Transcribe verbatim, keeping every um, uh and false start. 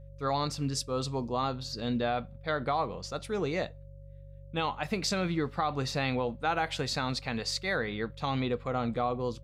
throw on some disposable gloves, and uh, a pair of goggles. That's really it. Now, I think some of you are probably saying, well, that actually sounds kind of scary. You're telling me to put on goggles,